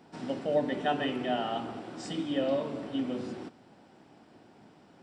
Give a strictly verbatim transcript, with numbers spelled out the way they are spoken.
Before becoming uh, C E O, he was